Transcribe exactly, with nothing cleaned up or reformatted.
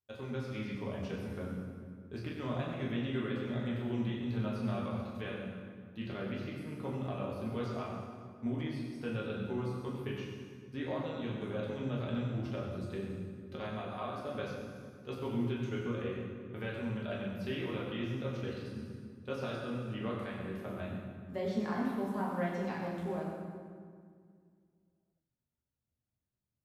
Bewertung das Risiko einschätzen können. Es gibt nur einige wenige Ratingagenturen, die international beachtet werden. Die drei wichtigsten kommen alle aus den U S A: Moody's, Standard and Poor's und Fitch. Sie ordnen ihre Bewertungen nach einem Buchstabensystem. Dreimal A ist am besten. Das berühmte Triple A. Bewertungen mit einem C oder D sind am schlechtesten. Das heißt dann lieber kein Geld verleihen. Welchen Einfluss haben Ratingagenturen?